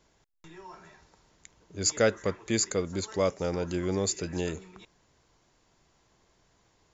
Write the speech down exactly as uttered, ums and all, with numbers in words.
искать подписка бесплатная на девяносто дней